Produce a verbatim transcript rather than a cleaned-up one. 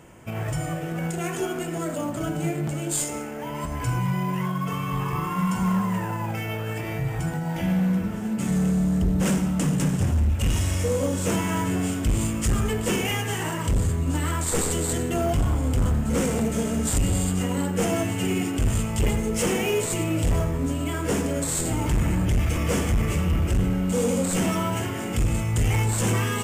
Can I have a little bit more vocal up here, please?